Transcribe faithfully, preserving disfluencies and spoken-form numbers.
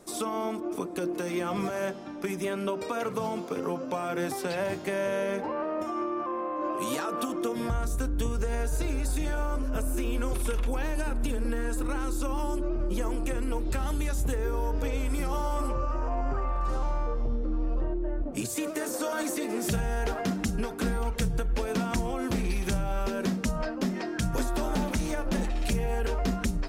Fue que te llamé pidiendo perdón, pero parece que ya tú tomaste tu decisión. Así no se juega, tienes razón. Y aunque no cambias de opinión, y si te soy sincero, no creo que te pueda olvidar, pues todavía te quiero